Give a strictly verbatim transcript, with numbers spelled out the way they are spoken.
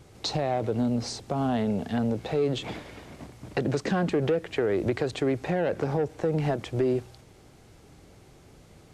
tab and then the spine and the page, it was contradictory, because to repair it, the whole thing had to be